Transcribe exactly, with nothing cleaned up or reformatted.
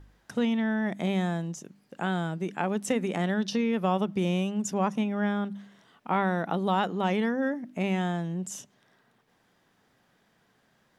cleaner, and uh, the I would say the energy of all the beings walking around are a lot lighter, and